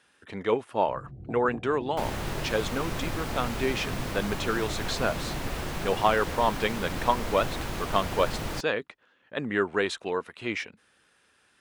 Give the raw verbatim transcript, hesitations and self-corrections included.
can go far, nor endure long, which has no deeper foundation than material success, no higher prompting than conquest for conquest's sake, and mere race glorification.